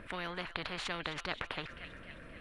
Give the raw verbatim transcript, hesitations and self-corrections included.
Foyle lifted his shoulders deprecatingly.